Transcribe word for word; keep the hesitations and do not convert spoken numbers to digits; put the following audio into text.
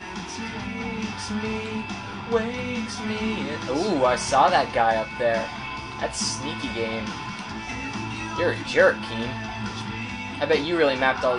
Takes me, wakes me. Ooh, I saw that guy up there. That's sneaky game. You're a jerk, Keen. I bet you really mapped all